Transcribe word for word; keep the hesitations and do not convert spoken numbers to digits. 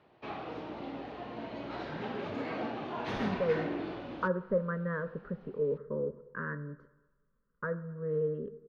I would say my nerves are pretty awful, and I really